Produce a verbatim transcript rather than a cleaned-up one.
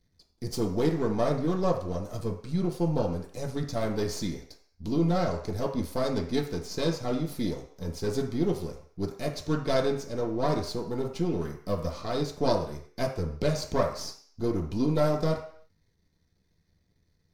It's a way to remind your loved one of a beautiful moment every time they see it. Blue Nile can help you find the gift that says how you feel and says it beautifully, with expert guidance and a wide assortment of jewelry of the highest quality at the best price. Go to Blue Nile dot com.